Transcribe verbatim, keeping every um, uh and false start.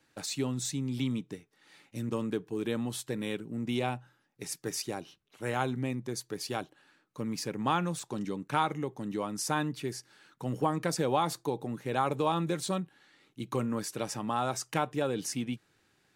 sin límite, en donde podremos tener un día especial, realmente especial, con mis hermanos, con John Carlo, con Joan Sánchez, con Juan Casebasco, con Gerardo Anderson y con nuestras amadas Katia del C D